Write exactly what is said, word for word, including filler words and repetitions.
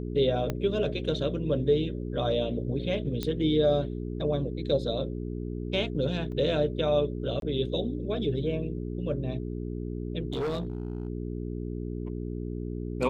Thì ờ, trước hết là cái cơ sở bên mình đi, rồi ờ, một buổi khác thì mình sẽ đi ờ, tham quan một cái cơ sở khác nữa ha, để ờ, cho đỡ vì tốn quá nhiều thời gian của mình nè. Em chịu không? Được